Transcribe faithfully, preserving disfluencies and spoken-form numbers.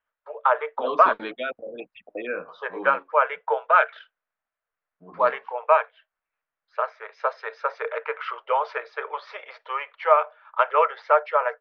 pour aller combattre. Au Sénégal, au Sénégal, pour aller combattre. Pour aller combattre. Ça, c'est ça, c'est ça, c'est quelque chose. Donc, c'est aussi historique. Tu as, en dehors de ça, tu as la